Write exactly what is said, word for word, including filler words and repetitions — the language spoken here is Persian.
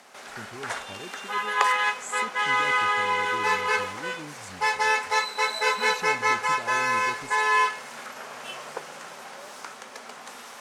کنترل خارج شده بود. سه کودک خانواده مجانی رو زیر هرچند بتی برای نجات